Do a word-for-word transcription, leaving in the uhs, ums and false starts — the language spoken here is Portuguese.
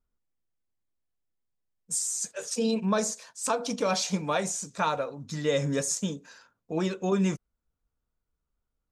S- Sim, mas sabe o que que eu achei mais, cara, o Guilherme, assim, o, o